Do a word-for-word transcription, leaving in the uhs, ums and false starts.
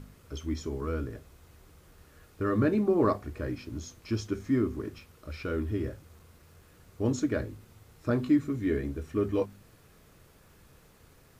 as we saw earlier. There are many more applications, just a few of which are shown here. Once again, thank you for viewing the Floodlock